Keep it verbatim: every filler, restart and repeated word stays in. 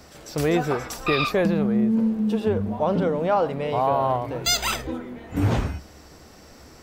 什么意思？点雀是什么意思？就是王者荣耀里面一个、哦、对。